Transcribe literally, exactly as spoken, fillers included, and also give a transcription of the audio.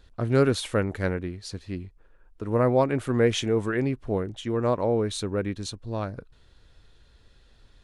"I've noticed, friend Kennedy," said he, "that when I want information over any point, you are not always so ready to supply it."